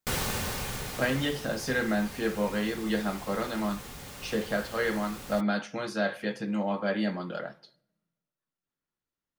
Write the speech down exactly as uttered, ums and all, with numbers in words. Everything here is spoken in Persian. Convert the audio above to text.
و این یک تأثیر منفی واقعی روی همکارانمان، شرکت‌هایمان و مجموع ظرفیت نوآوریمان دارد.